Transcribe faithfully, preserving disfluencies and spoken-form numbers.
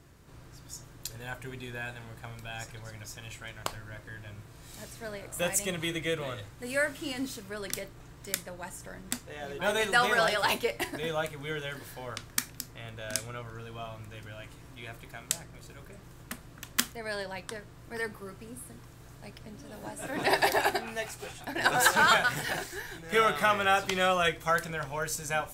And then after we do that, then we're coming back and we're going to finish writing our third record. And that's really exciting. That's going to be the good one. The Europeans should really get dig the Western. Yeah, they, no, they, they'll they really like it. it. They like it. We were there before, and uh, it went over really well. And they were like, "You have to come back." And we said, "Okay." They really liked it. Were there groupies, like into the Western? Next question. No. People were coming up, you know, like parking their horses out